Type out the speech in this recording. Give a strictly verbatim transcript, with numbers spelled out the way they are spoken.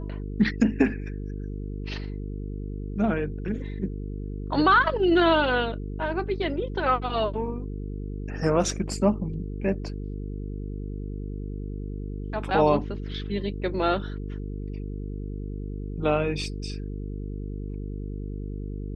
Nein. Oh Mann, äh, da komme ich ja nie drauf. Ja, was gibt's noch im Bett? Ich glaube, wir haben uns Boah, das so schwierig gemacht. vielleicht.